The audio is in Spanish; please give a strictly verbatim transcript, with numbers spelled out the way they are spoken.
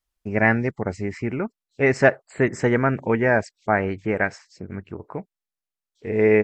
grande, por así decirlo. Eh, se, se- se llaman ollas paelleras, si no me equivoco.